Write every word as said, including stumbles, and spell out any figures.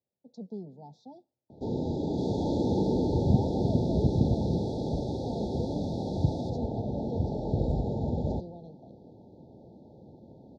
To be Russia?